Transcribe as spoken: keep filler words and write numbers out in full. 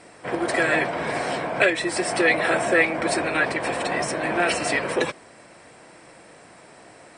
People would go, oh, she's just doing her thing, but in the nineteen fifties, you know, that's his uniform.